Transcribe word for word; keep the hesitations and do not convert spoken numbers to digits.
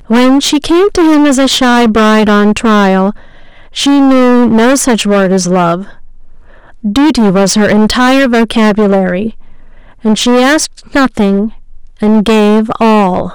When she came to him as a shy bride on trial, she knew no such word as love. Duty was her entire vocabulary, and she asked nothing and gave all.